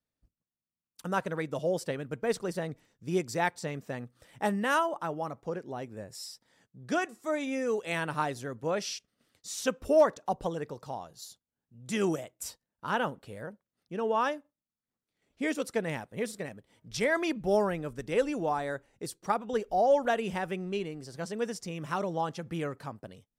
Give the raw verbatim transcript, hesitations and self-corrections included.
I'm not going to read the whole statement, but basically saying the exact same thing. And now I want to put it like this. Good for you, Anheuser-Busch. Support a political cause. Do it. I don't care. You know why? Here's what's going to happen. Here's what's going to happen. Jeremy Boring of the Daily Wire is probably already having meetings discussing with his team how to launch a beer company.